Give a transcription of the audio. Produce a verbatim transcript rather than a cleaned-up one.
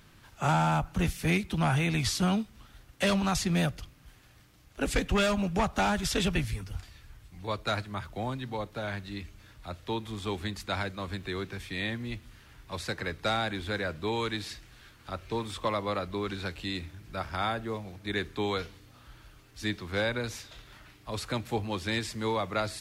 a prefeito na reeleição, Elmo Nascimento. Prefeito Elmo, boa tarde, seja bem-vindo. Boa tarde, Marconde, boa tarde a todos os ouvintes da Rádio noventa e oito F M, aos secretários, vereadores, a todos os colaboradores aqui da rádio, ao diretor Zito Veras, aos campoformosenses, meu abraço